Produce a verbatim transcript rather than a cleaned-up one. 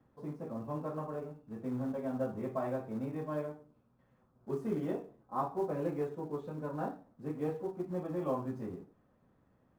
सिंह से कंफर्म करना पड़ेगा ये तीन घंटे के अंदर दे पाएगा कि नहीं दे पाएगा। उसी लिए आपको पहले गेस्ट को क्वेश्चन करना है, जो गेस्ट को कितने बजे लॉन्ड्री चाहिए।